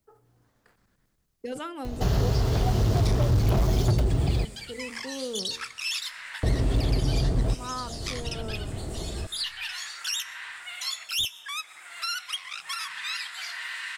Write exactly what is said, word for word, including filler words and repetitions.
여장 남자. 그리고 막그